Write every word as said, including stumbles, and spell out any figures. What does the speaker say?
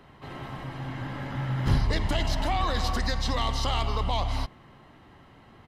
It takes courage to get you outside of the bar.